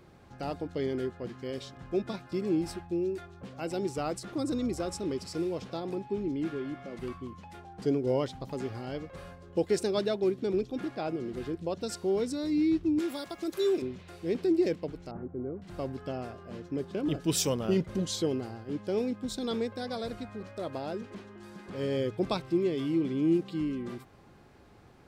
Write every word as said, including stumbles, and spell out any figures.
está acompanhando aí o podcast, compartilhem isso com as amizades, com as inimizades também. Se você não gostar, mande para o inimigo aí, para alguém que você não gosta, para fazer raiva. Porque esse negócio de algoritmo é muito complicado, meu amigo. A gente bota as coisas e não vai para canto nenhum. A gente tem dinheiro para botar, entendeu? Para botar, é, como é que chama? Impulsionar. Impulsionar. Então, impulsionamento é a galera que curte o trabalho. É, compartilhem aí o link,